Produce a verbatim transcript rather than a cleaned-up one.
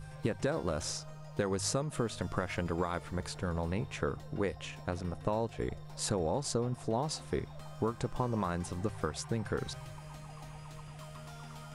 Yet doubtless, there was some first impression derived from external nature, which, as in mythology, so also in philosophy, worked upon the minds of the first thinkers.